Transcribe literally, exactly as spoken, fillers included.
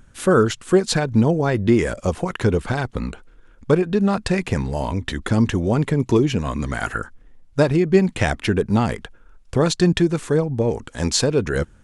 First, Fritz had no idea of what could have happened, but it did not take him long to come to one conclusion on the matter, that he had been captured at night, thrust into the frail boat, and set adrift